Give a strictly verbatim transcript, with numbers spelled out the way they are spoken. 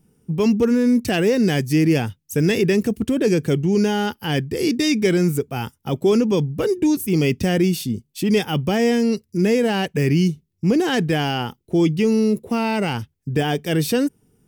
babban birnin tarayyar Najeriya. Sannan idan ka fito daga Kaduna a daidai garin Zuba, akwai wani babban dutse mai tarihi shine a bayan Naira ɗari. Muna da kogin Kwara da a ƙarshen